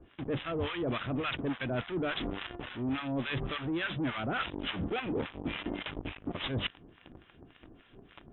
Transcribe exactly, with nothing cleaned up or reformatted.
empezado hoy a bajar las temperaturas, uno de estos días nevará, supongo. No sé.